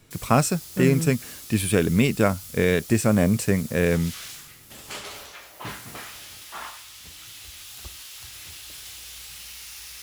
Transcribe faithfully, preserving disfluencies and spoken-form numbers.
presse, det er mm. en ting. De sociale medier, øh, det er sådan en anden ting. Øh,